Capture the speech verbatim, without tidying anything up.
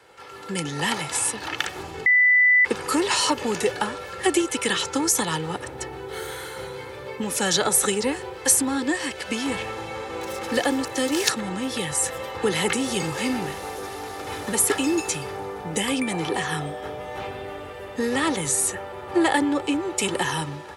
من لا لسه بكل حب ودقة هديتك رح توصل على الوقت. مفاجأة صغيرة بس معناها كبير، لأنه التاريخ مميز والهدية مهمة، بس إنتي دايماً الأهم. لالز، لأنه إنتي الأهم.